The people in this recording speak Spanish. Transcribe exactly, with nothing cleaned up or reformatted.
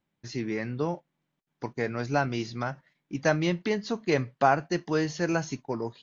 recibiendo porque no es la misma. Y también pienso que en parte puede ser la psicología